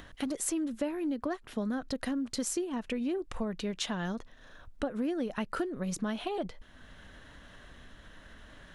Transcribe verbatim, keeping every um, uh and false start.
and it seemed very neglectful not to come to see after you, poor dear child, but really I couldn't raise my head.